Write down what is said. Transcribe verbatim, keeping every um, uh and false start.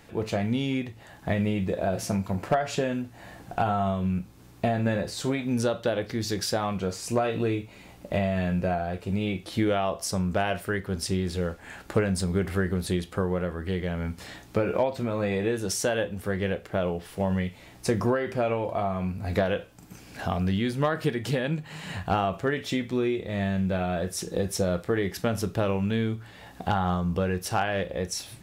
which I need. I need uh, some compression, um, and then it sweetens up that acoustic sound just slightly, and uh, I can E Q out some bad frequencies or put in some good frequencies per whatever gig I'm in. But ultimately it is a set it and forget it pedal for me. It's a great pedal. um, I got it on the used market again, uh, pretty cheaply, and uh, it's it's a pretty expensive pedal new, um, but it's high, it's